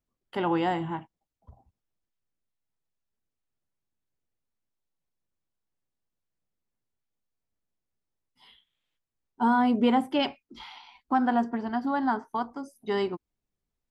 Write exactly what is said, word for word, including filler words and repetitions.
que lo voy a dejar. Ay, vieras que cuando las personas suben las fotos, yo digo,